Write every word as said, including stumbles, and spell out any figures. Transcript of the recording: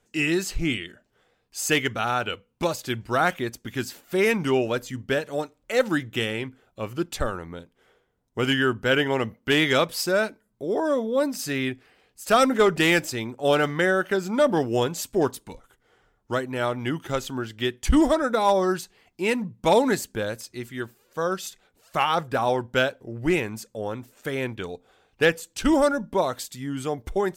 is here. Say goodbye to busted brackets because FanDuel lets you bet on every game of the tournament. Whether you're betting on a big upset or a one seed, it's time to go dancing on America's number one sportsbook. Right now, new customers get two hundred dollars in bonus bets if your first five dollars bet wins on FanDuel. That's two hundred bucks to use on points